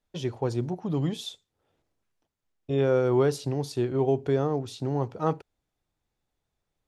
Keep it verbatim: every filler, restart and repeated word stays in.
J'ai croisé beaucoup de Russes. Et euh, ouais, sinon c'est européen ou sinon un peu, un peu